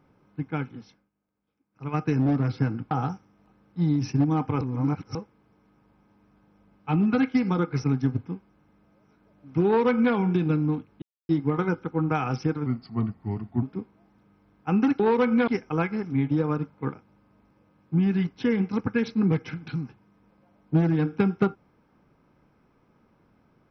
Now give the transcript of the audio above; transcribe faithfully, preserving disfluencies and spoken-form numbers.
Record చేశాడు. తర్వాత ఎన్నో రాశాను. ఈ సినిమా ప్రదర్శనతో అందరికీ మరొకసారి చెబుతూ దూరంగా ఉండి నన్ను ఈ గొడవ ఎత్తకుండా ఆశీర్వదించమని కోరుకుంటూ అందరికి దూరంగా, అలాగే మీడియా వారికి కూడా మీరు ఇచ్చే ఇంటర్ప్రిటేషన్ బట్టి ఉంటుంది. మీరు ఎంతెంత